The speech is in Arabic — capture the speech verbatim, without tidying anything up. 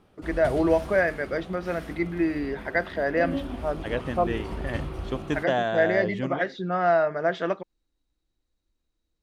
كده، والواقعي ما يبقاش مثلا تجيب لي حاجات خياليه مش مش حاجات هتحصل لي. هندية شفت انت الحاجات الخياليه دي جون ويك؟ فبحس انها ملهاش علاقه.